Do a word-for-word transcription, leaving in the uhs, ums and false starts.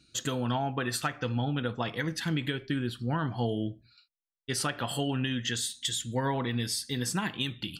going on, but it's like the moment of like every time you go through this wormhole, it's like a whole new just just world, and it's and it's not empty.